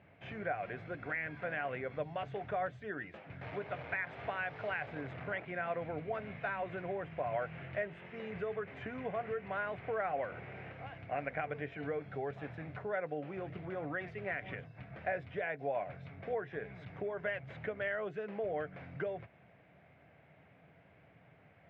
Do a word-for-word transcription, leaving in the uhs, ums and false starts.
Shootout is the grand finale of the Muscle Car Series, with the Fast Five classes cranking out over one thousand horsepower and speeds over two hundred miles per hour. On the competition road course, it's incredible wheel-to-wheel racing action as Jaguars, Porsches, Corvettes, Camaros, and more go